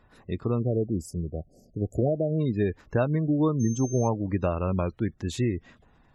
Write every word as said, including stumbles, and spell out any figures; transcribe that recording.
예, 그런 사례도 있습니다. 그래서 공화당이 이제 대한민국은 민주공화국이다라는 말도 있듯이